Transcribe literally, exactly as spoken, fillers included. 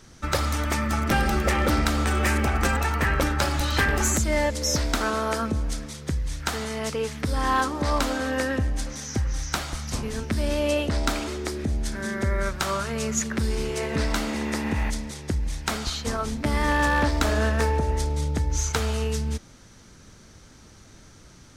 She sips from pretty flowers to make her voice clear, and she'll never